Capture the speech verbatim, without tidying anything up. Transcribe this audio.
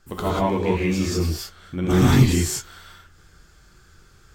for comic book ages in the nineties.